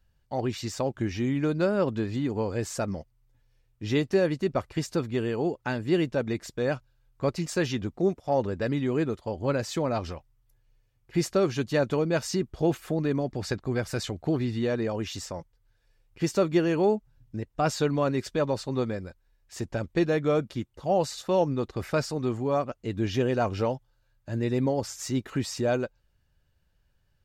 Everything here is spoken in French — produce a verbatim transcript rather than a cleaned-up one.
enrichissant que j'ai eu l'honneur de vivre récemment. J'ai été invité par Christophe Guerrero, un véritable expert, quand il s'agit de comprendre et d'améliorer notre relation à l'argent. Christophe, je tiens à te remercier profondément pour cette conversation conviviale et enrichissante. Christophe Guerrero n'est pas seulement un expert dans son domaine, c'est un pédagogue qui transforme notre façon de voir et de gérer l'argent, un élément si crucial